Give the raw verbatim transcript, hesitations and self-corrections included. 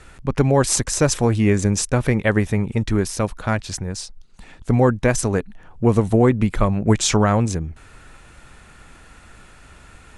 But the more successful he is in stuffing everything into his self-consciousness, the more desolate will the void become which surrounds him.